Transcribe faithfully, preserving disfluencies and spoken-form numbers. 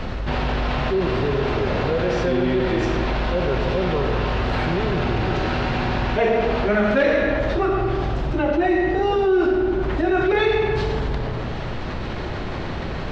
Hey, you wanna play? Come on, you wanna play?